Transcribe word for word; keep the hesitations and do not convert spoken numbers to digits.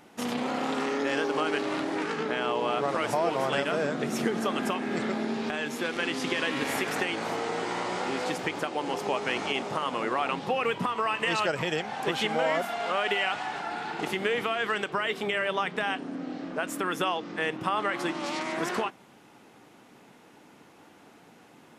And at the moment, our uh, Pro Sports leader, he's on the top, has uh, managed to get into sixteenth. He's just picked up one more spot, being Ian Palmer. We're right on board with Palmer right now. He's got to hit him, push him wide. Oh dear. If you move over in the braking area like that, that's the result. And Palmer actually was quite...